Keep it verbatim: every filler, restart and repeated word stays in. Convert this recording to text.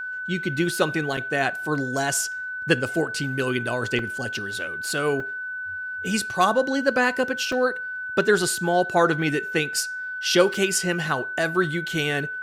you could do something like that for less than the fourteen million dollars David Fletcher is owed. So he's probably the backup at short, but there's a small part of me that thinks showcase him however you can.